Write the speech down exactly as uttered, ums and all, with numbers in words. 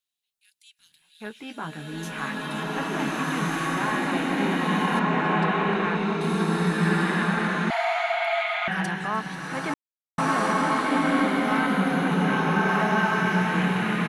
Healthy boundary ค่ะก็คืออันที่หนึ่งเนี่ยว่าเราดูนะคะแล้วก็ก็จะ